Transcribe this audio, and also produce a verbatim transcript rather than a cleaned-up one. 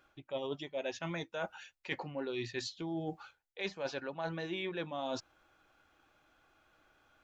complicado llegar a esa meta, que como lo dices tú, eso, hacerlo más medible, más